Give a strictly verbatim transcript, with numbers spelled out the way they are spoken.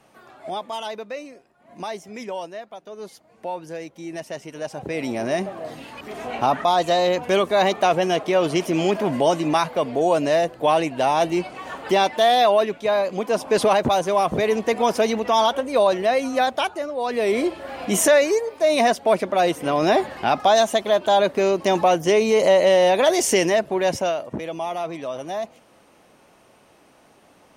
Uma Paraíba bem mais melhor, né? Para todos os povos aí que necessitam dessa feirinha, né? Rapaz, é, pelo que a gente tá vendo aqui, é os itens muito bons, de marca boa, né? Qualidade. Tem até óleo que muitas pessoas vão fazer uma feira e não tem condição de botar uma lata de óleo, né? E já tá tendo óleo aí. Isso aí não tem resposta para isso não, né? Rapaz, a secretária, que eu tenho para dizer é, é agradecer, né? Por essa feira maravilhosa, né?